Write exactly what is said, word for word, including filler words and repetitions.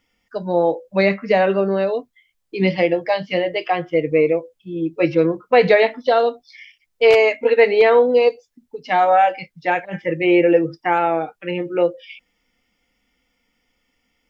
como voy a escuchar algo nuevo y me salieron canciones de Canserbero y pues yo nunca, pues yo había escuchado, eh, porque tenía un ex que escuchaba, que escuchaba Canserbero, le gustaba, por ejemplo,